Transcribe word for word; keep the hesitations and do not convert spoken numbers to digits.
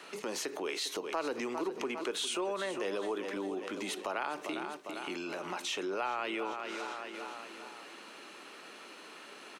È questo, parla di un gruppo di persone dai lavori più, più disparati, il macellaio,